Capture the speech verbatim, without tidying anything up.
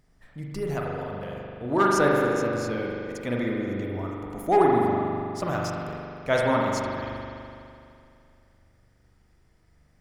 You did have a long day. Well, we're excited for this episode. It's going to be a really good one. But before we move on, some housekeeping. Guys, we're on Instagram.